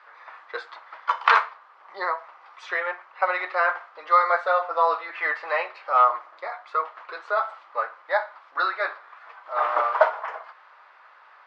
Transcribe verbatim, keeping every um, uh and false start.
Just, just, you know, streaming, having a good time, enjoying myself with all of you here tonight. Um, yeah, so good stuff. Like, yeah, really good. Uh,